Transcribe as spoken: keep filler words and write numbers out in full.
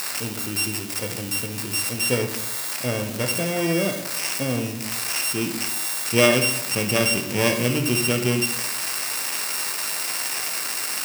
increases and changes. And so um, that's kind of where we're at. Um, sweet. Yeah, it's fantastic. Well, let me just jump in.